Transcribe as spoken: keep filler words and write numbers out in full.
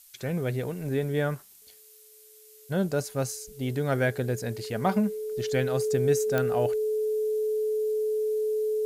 stellen, weil hier unten sehen wir ne, das, was die Düngerwerke letztendlich hier machen. Sie stellen aus dem Mist dann auch